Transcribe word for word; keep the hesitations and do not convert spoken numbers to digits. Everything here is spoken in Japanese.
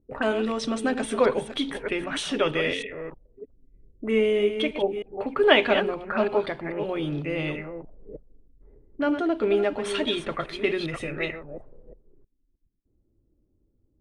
感動します。なんかすごい大きくて真っ白で、で、結構国内からの観光客も多いんで、なんとなくみんなこうサリーとか着てるんですよね。